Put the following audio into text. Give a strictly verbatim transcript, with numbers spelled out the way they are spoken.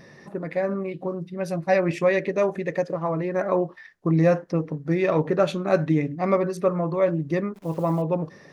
في مكان يكون فيه مثلا حيوي شويه كده وفي دكاتره حوالينا او كليات طبيه او كده عشان نأدي يعني. اما بالنسبه لموضوع الجيم هو طبعا موضوع